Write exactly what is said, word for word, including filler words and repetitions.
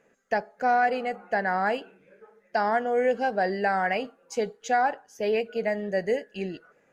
தக்காரினத்தனாய் தானொழுக வல்லானைச் செற்றார் செயக்கிடந்தது இல்.